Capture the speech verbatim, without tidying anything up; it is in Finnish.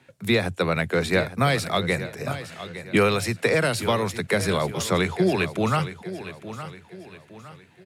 viehättävän näköisiä naisagentteja, joilla sitten eräs varuste käsilaukussa oli huulipuna.